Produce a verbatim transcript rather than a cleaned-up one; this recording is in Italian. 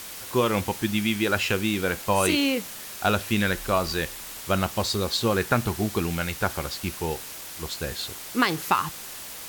correre un po' più di vivi e lascia vivere, poi sì. alla fine le cose vanno a posto da sole, tanto comunque l'umanità farà schifo lo stesso. Ma infatti